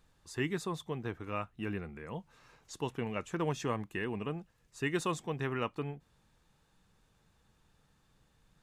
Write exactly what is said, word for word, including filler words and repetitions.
세계선수권 대회가 열리는데요. 스포츠평론가 최동원 씨와 함께 오늘은 세계선수권 대회를 앞둔